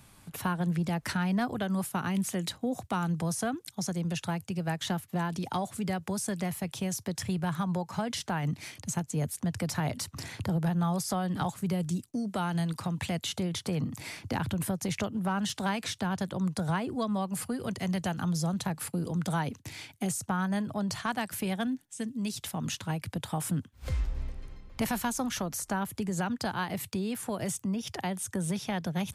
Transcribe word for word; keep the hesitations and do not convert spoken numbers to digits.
fahren wieder keine oder nur vereinzelt Hochbahnbusse. Außerdem bestreikt die Gewerkschaft Verdi auch wieder Busse der Verkehrsbetriebe Hamburg-Holstein. Das hat sie jetzt mitgeteilt. Darüber hinaus sollen auch wieder die U-Bahnen komplett stillstehen. Der achtundvierzig-Stunden-Warnstreik startet um drei Uhr morgen früh und endet dann am Sonntag früh um drei. S-Bahnen und Hadak-Fähren sind nicht vom Streik betroffen. Der Verfassungsschutz darf die gesamte AfD vorerst nicht als gesichert rechts